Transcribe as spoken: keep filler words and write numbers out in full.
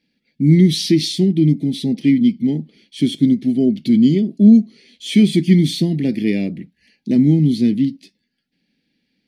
nous cessons de nous concentrer uniquement sur ce que nous pouvons obtenir ou sur ce qui nous semble agréable. L'amour nous invite